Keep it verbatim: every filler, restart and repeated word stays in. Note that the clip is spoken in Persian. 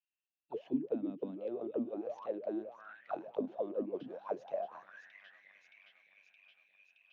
اصول و مبانی آن را وضع کردند و اهداف آن را مشخص کردند.